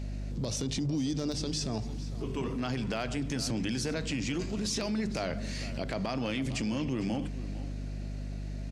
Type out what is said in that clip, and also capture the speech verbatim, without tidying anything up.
bastante imbuída nessa missão. Doutor, na realidade a intenção deles era atingir o policial militar. Acabaram aí vitimando o irmão